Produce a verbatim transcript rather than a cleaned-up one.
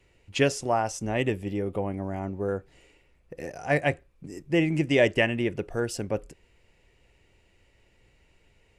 just last night a video going around where I, I they didn't give the identity of the person, but